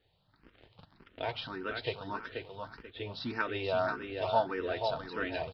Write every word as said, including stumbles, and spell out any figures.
Actually, let's Actually, take a look. Take a look. So you can see how the, uh, the, uh, the hallway lights up. It's very nice.